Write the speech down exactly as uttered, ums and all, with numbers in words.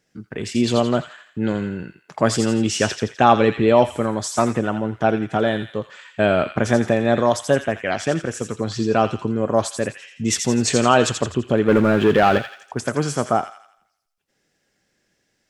in pre-season, non, quasi non li si aspettava ai playoff nonostante l'ammontare di talento eh, presente nel roster, perché era sempre stato considerato come un roster disfunzionale soprattutto a livello manageriale. Questa cosa è stata